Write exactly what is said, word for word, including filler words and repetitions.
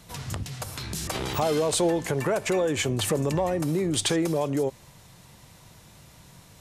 Hi, Russell. Congratulations from the Nine News team on your